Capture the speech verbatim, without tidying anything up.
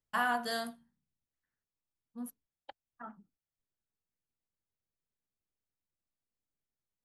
Nada. Não faz nada.